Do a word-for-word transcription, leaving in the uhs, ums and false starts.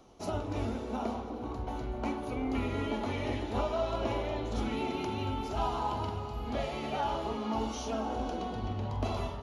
It's a miracle. It's a miracle and dreams are made of emotion.